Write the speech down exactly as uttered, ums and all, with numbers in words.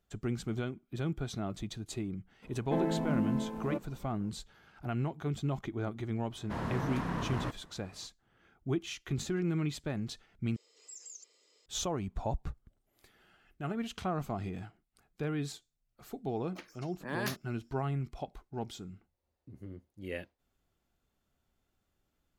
to bring some of his own, his own personality to the team. It's a bold experiment, great for the fans, and I'm not going to knock it without giving Robson every opportunity for success, which, considering the money spent, means... Sorry, Pop. Now, let me just clarify here. There is a footballer, an old footballer, ah. known as Brian Pop Robson. Mm-hmm. Yeah.